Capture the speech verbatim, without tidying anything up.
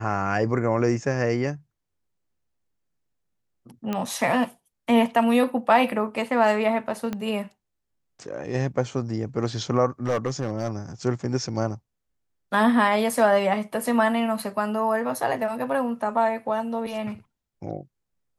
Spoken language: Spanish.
Ay, ¿por qué no le dices a ella? No sé, ella está muy ocupada y creo que se va de viaje para esos días. Ya, ella se pasó el día, pero si eso es la, la otra semana, eso es el fin de semana. Ajá, ella se va de viaje esta semana y no sé cuándo vuelva. O sea, le tengo que preguntar para ver cuándo viene. No.